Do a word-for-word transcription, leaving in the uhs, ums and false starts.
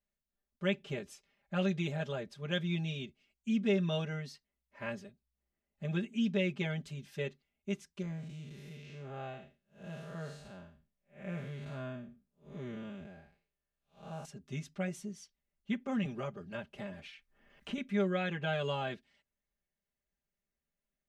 Brake kits, L E D headlights, whatever you need, eBay Motors has it. And with eBay Guaranteed Fit, it's guaranteed. At these prices, you're burning rubber, not cash. Keep your ride or die alive